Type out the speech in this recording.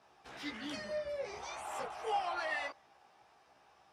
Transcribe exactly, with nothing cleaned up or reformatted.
Que lindo! Isso, Fallen!